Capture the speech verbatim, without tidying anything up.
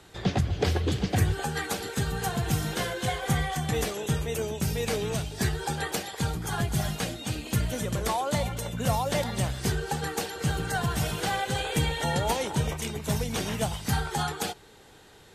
ไม่รู้ไม่รู้ไม่รู้อ่ะจะอย่ามาล้อเล่นล้อเล่นน่ะโอ้ยจริงๆมันคงไม่มีหรอก